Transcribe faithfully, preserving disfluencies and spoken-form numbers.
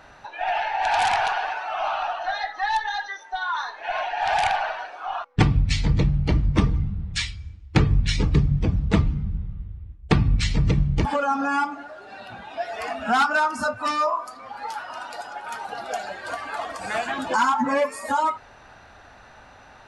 राम राम राम राम सबको। आप लोग सब